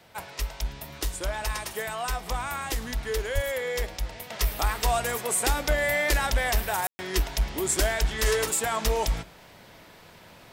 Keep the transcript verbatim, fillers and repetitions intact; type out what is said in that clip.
Será que ela vai me querer? Agora eu vou saber a verdade. Você é dinheiro, se amor